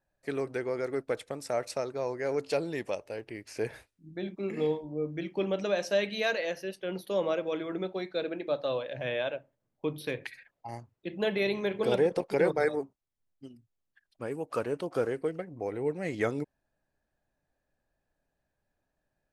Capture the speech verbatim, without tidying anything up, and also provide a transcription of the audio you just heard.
कि लोग देखो, अगर कोई पचपन साठ साल का हो गया, वो चल नहीं पाता है ठीक से। बिल्कुल ब्रो, बिल्कुल मतलब ऐसा है कि यार ऐसे स्टंट्स तो हमारे बॉलीवुड में कोई कर भी नहीं पाता हो- है यार, खुद से। हाँ, इतना डेयरिंग मेरे को करे लगता तो ही नहीं करे भाई होगा। वो। हम्म, भाई वो करे तो करे कोई, भाई बॉलीवुड में यंग